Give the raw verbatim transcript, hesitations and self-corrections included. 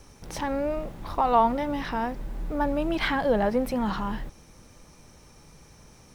ฉันขอร้องได้ไหมคะมันไม่มีทางอื่นแล้วจริงๆหรอคะ